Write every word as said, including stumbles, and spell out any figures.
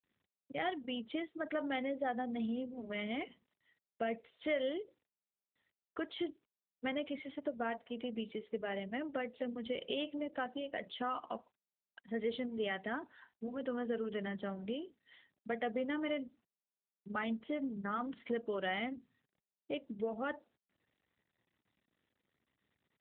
यार बीचेस मतलब मैंने ज़्यादा नहीं घूमे हैं, बट स्टिल कुछ मैंने किसी से तो बात की थी बीचेस के बारे में, बट मुझे एक ने काफ़ी एक अच्छा सजेशन दिया था, वो मैं तुम्हें ज़रूर देना चाहूँगी। बट अभी ना मेरे माइंड से नाम स्लिप हो रहा है। एक बहुत